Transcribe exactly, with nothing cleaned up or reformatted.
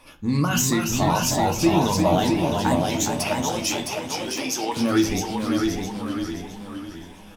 massive part of being online and using technology. Ordinary people, ordinary people, ordinary people.